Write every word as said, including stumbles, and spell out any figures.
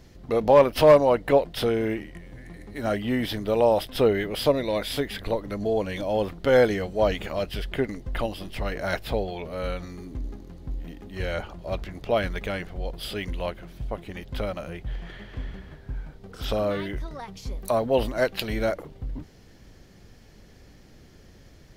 But by the time I got to, you know, using the last two, it was something like six o'clock in the morning. I was barely awake. I just couldn't concentrate at all. And yeah, I'd been playing the game for what seemed like a fucking eternity. So I wasn't actually that